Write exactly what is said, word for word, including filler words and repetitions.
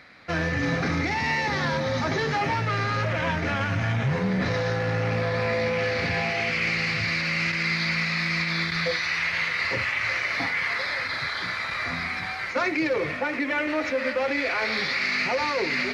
Thank you. Thank you very much, everybody, and hello.